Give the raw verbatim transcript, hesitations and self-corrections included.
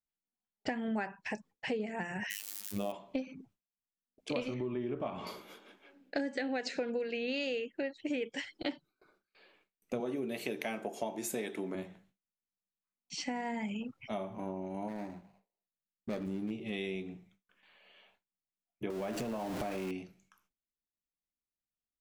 จังหวัดพัทยาเหรอเอ๊ะจังหวัดชลบุรีหรือเปล่าเออจังหวัดชลบุรีพูดผิดแต่ว่าอยู่ในเขตการปกครองพิเศษถูกไหมใช่อ๋อแบบนี้นี่เองเดี๋ยวไว้จะลองไป